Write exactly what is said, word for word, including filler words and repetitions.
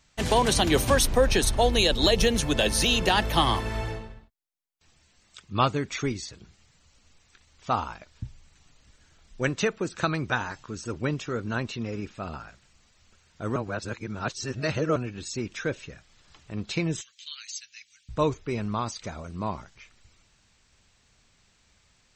And bonus on your first purchase only at legends with a Z dot com. Mother Treason. Five. When Tip was coming back was the winter of nineteen eighty-five. I wanted to see Trifia, and Tina's reply said they would both be in Moscow in March.